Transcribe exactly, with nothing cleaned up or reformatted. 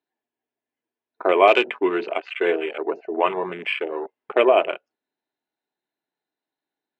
Carlotta tours Australia with her one-woman show, Carlotta!